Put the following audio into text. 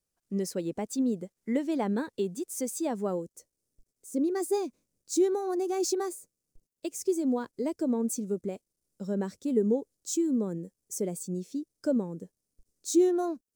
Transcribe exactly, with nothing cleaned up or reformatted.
Ne soyez pas timide, levez la main et dites ceci à voix haute. Sumimasen, chūmon onegai shimasu. Excusez-moi, la commande s'il vous plaît. Remarquez le mot chūmon, cela signifie commande. Chūmon,